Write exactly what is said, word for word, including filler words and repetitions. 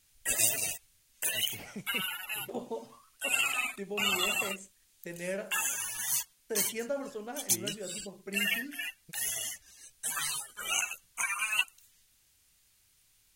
tipo, tipo mi idea es tener trescientas personas en una ciudad tipo Springfield.